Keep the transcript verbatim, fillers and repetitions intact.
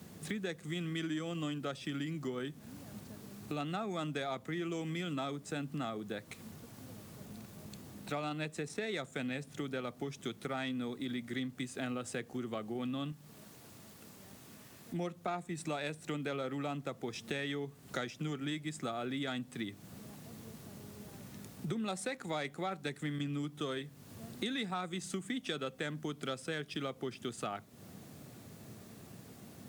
tridek kvin milionojn da ŝilingoj la naŭan de aprilo mil naŭcent naŭdek. Tra la neceseja fenestro de la poŝtotrajno ili grimpis en la sekurvagonon, mortpafis la estron de la rulanta poŝtejo kaj ŝnurligis la aliajn tri. Dum la sekvaj kvardek kvin minutoj ili havis sufiĉe da tempo traserĉi la poŝtosakon.